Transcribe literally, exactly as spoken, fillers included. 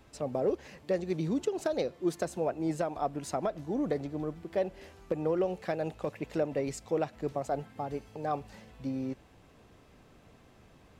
Selang Baru, dan juga di hujung sana Ustaz Muhammad Nizam Abdul Samad, guru dan juga merupakan penolong kanan kokurikulum dari Sekolah Kebangsaan Parit enam di